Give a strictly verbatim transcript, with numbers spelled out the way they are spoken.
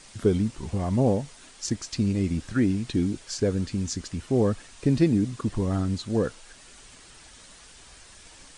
Philippe Rameau, sixteen eighty-three to seventeen sixty-four, continued Couperin's work.